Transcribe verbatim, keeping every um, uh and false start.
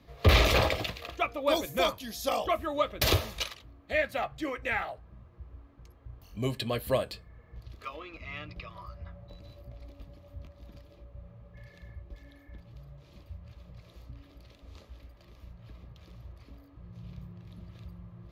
Drop the weapon. Go fuck now. yourself. Drop your weapon. Hands up. Do it now. Move to my front. Going and gone.